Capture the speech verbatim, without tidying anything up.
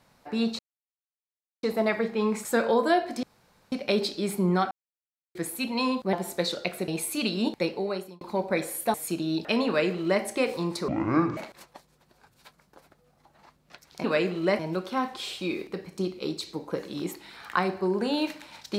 beaches and everything. So although Petite H is not for Sydney, we have a special exhibition city, they always incorporate stuff city. Anyway, let's get into it. Anyway, let's look how cute the Petite H booklet is. I believe